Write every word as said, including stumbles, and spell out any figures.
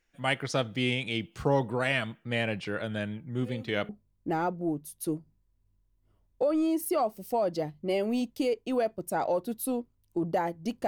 Microsoft being a program manager and then moving to a na abụ otuto. Onye isi ọfụfụ ọja na-enwe ike iwepụta ọtụtụ ụda dịka